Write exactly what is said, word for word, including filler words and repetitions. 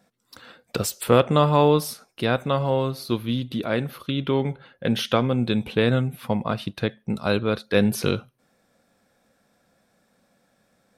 Das Pförtnerhaus, Gärtnerhaus sowie die Einfriedung entstammen den Plänen vom Architekten Albert Denzel.